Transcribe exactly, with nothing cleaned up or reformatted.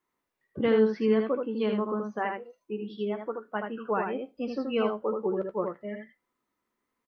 Producida por Guillermo González, dirigida por Patty Juárez y su guion por Julio Porter.